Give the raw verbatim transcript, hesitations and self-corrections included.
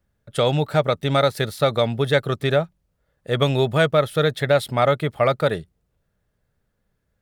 ଚୌମୁଖା ପ୍ରତିମାର ଶୀର୍ଷ ଗମ୍ବୁଜାକୃତିର ଏବଂ ଉଭୟ ପାର୍ଶ୍ୱରେ ଛିଡ଼ା ସ୍ମାରକୀ ଫଳକରେ